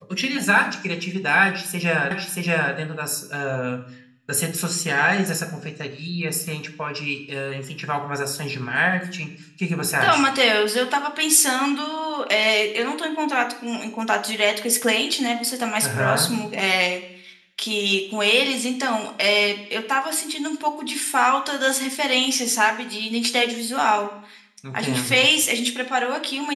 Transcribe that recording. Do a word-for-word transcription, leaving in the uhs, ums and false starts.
utilizar de criatividade, seja, seja dentro das, uh, das redes sociais, essa confeitaria, se a gente pode uh, incentivar algumas ações de marketing. O que, que você acha? Então, Matheus, eu estava pensando, é, eu não estou em contato, com, em contato direto com esse cliente, né? Você está mais uhum. próximo é, que com eles. Então, é, eu estava sentindo um pouco de falta das referências, sabe? De identidade visual. Entendo. A gente fez, a gente preparou aqui uma